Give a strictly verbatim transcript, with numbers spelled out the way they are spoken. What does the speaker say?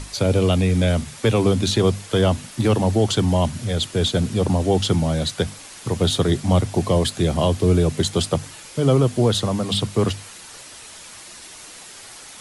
säädellä niin vedonlyöntisijoittaja Jorma Vuoksenmaa, E S P C:n Jorma Vuoksenmaa ja sitten professori Markku Kaustia Aalto-yliopistosta. Meillä Yle Puheessa on menossa pörs